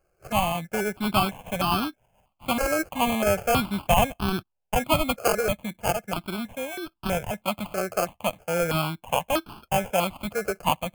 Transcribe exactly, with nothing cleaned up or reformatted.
And so with you guys today, Shannon kind of, as you said, um, I'm kind of a creator of product marketing team, and I've got a very first portfolio topics, as well as specific topics